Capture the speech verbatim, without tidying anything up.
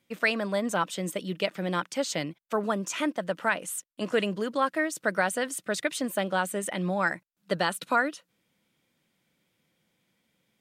frame and lens options that you'd get from an optician for one-tenth of the price, including blue blockers, progressives, prescription sunglasses, and more. The best part?